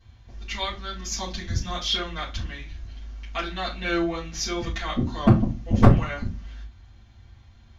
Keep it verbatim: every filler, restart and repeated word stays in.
The tribesman's hunting has not shown that to me. I did not know when Silvercap came, or from where.